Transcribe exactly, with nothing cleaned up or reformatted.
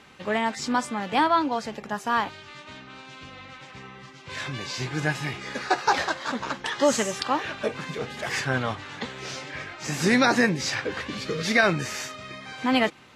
ご連絡しますので電話番号を教えてください。勘弁してください。どうしてですか？あのすいませんでした。違うんです。何が